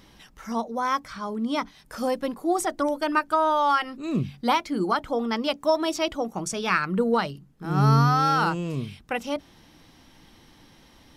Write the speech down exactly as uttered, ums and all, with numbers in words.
เพราะว่าเขาเนี่ยเคยเป็นคู่ศัตรูกันมาก่อนและถือว่าธงนั้นเนี่ยก็ไม่ใช่ธงของสยามด้วยประเทศ